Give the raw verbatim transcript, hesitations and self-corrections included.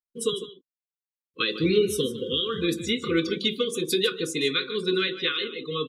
Ouais, tout le monde s'en branle de ce titre. Le truc kiffant, c'est de se dire que c'est les vacances de Noël qui arrivent et qu'on va